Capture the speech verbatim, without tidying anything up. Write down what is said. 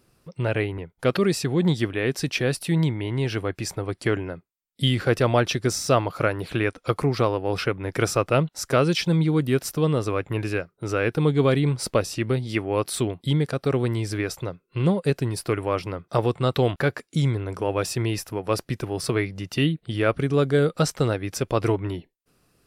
на Рейне, который сегодня является частью не менее живописного Кёльна. И хотя мальчика с самых ранних лет окружала волшебная красота, сказочным его детство назвать нельзя. За это мы говорим спасибо его отцу, имя которого неизвестно. Но это не столь важно. А вот на том, как именно глава семейства воспитывал своих детей, я предлагаю остановиться подробней.